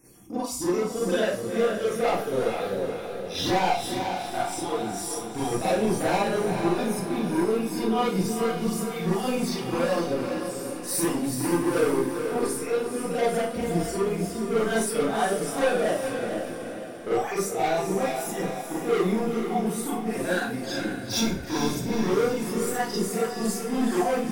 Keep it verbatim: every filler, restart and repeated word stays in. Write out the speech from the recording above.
O seu completamente já ações totalizaram dois bilhões e novecentos milhões de dólares, seis vírgula oito por cento das aquisições internacionais da década. O Estado encerra o período com superávit de dois bilhões e setecentos milhões